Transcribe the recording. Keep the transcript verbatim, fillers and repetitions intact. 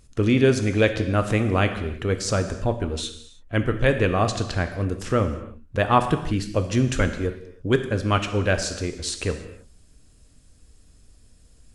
The leaders neglected nothing likely to excite the populace and prepared their last attack on the throne, their after-peace of June twentieth, with as much audacity as skill.